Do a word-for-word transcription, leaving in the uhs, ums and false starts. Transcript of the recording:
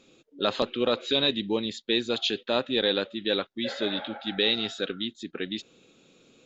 La fatturazione di buoni spesa accettati relativi all'acquisto di tutti i beni e servizi previsti